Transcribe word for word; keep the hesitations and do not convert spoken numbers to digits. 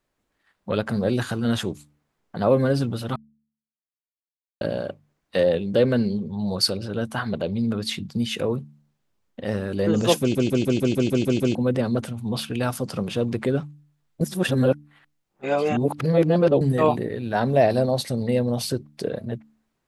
ولكن ايه اللي خلاني اشوف؟ انا اول ما نزل بصراحه، آه، دايما مسلسلات احمد امين ما بتشدنيش قوي. آه، لان بشوف ال- بالظبط. ال- ال- ال- ال- ال- ال- ال- الكوميديا عامه في مصر ليها فتره مش قد كده. بس مش لما هي- ممكن إن اه اللي عامله اعلان اصلا ان هي منصه نت،